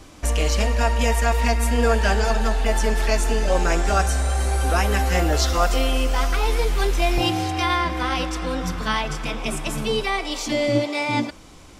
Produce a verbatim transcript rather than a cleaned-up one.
Das Geschenkpapier zerfetzen und dann auch noch Plätzchen fressen. Oh mein Gott, Weihnachten ist Schrott. Überall sind bunte Lichter, weit und breit, denn es ist wieder die schöne